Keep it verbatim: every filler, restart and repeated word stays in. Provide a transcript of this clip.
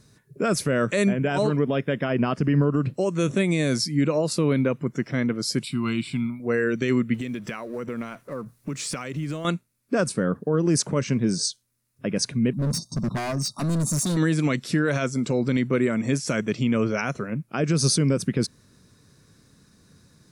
That's fair. And, and Azrin would like that guy not to be murdered. Well, the thing is, you'd also end up with the kind of a situation where they would begin to doubt whether or not, or which side he's on. That's fair. Or at least question his, I guess, commitment to the cause. I mean, it's the same reason why Kira hasn't told anybody on his side that he knows Azrin. I just assume that's because